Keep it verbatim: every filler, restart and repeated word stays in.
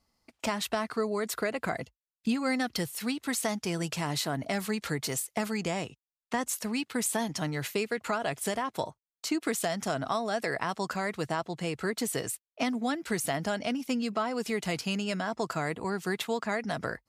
Cashback Rewards Credit Card. You earn up to three percent daily cash on every purchase every day. That's three percent on your favorite products at Apple, two percent on all other Apple Card with Apple Pay purchases, and one percent on anything you buy with your titanium Apple Card or virtual card number.